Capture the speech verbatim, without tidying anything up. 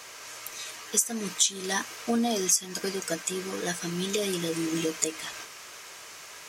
Esta mochila une el centro educativo, la familia y la biblioteca.